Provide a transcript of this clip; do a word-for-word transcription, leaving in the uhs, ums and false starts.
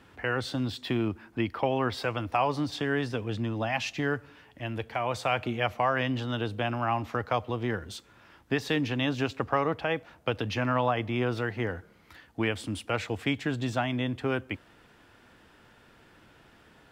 Comparisons to the Kohler seven thousand series that was new last year and the Kawasaki F R engine that has been around for a couple of years. This engine is just a prototype, but the general ideas are here. We have some special features designed into it.